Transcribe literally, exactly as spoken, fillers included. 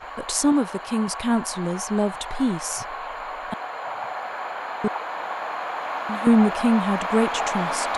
But some of the king's councillors loved peace, in whom the king had great trust.